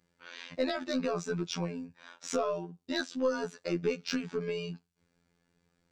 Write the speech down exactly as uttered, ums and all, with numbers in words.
and everything else in between. So this was a big treat for me.